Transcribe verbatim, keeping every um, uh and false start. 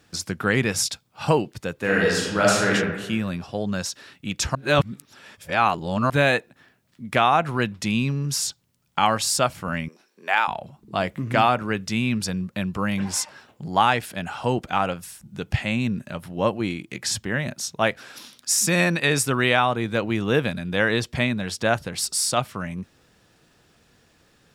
is the greatest hope that there is restoration, healing, wholeness, eternal. That God redeems our suffering now. Like mm-hmm. God redeems and, and brings life and hope out of the pain of what we experience. Like sin is the reality that we live in, and there is pain, there's death, there's suffering.